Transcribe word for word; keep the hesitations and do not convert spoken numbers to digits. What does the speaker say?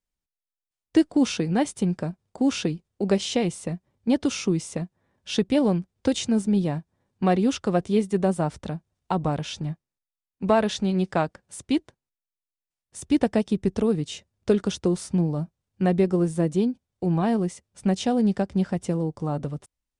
«Ты кушай, Настенька, кушай, угощайся, не тушуйся», — шипел он, точно змея. «Марьюшка в отъезде до завтра, а барышня?» «Барышня никак, спит?» Спит Акакий Петрович, только что уснула, набегалась за день, умаялась, сначала никак не хотела укладываться.